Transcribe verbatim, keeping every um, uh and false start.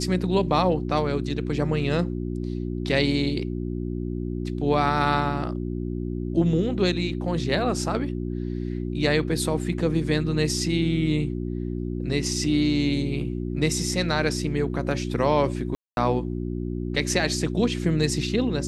aquecimento global, tal, é o dia depois de amanhã, que aí, tipo, a... o mundo, ele congela, sabe? E aí o pessoal fica vivendo nesse... Nesse... Nesse cenário, assim, meio catastrófico e tal. O que é que você acha? Você curte filme nesse estilo, nessa